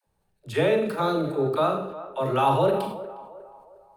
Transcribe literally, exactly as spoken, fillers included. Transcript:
Zain Khan Coca और लाहौर की